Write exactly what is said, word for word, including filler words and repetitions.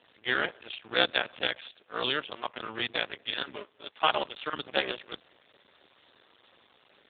Garrett just read that text earlier, so I'm not going to read that again. But the title of the sermon today is